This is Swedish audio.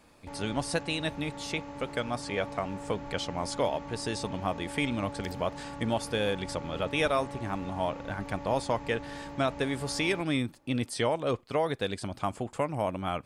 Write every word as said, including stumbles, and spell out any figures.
Så vi måste sätta in ett nytt chip för att kunna se att han funkar som han ska. Precis som de hade i filmen också, liksom att vi måste liksom radera allting. Han, har, han kan inte ha saker. Men att det vi får se i det initiala uppdraget är liksom att han fortfarande har de här